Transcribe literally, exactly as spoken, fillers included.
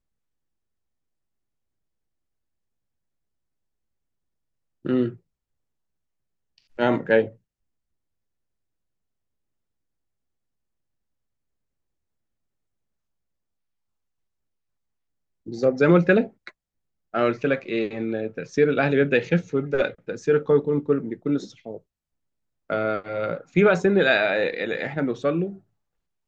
امم. فاهمك، ايوه. بالظبط زي ما قلت لك. انا قلت لك ايه، ان تاثير الاهلي بيبدا يخف، ويبدا التاثير القوي يكون كل بيكون للصحاب. آه في بقى سن ال- ال- احنا بنوصل له،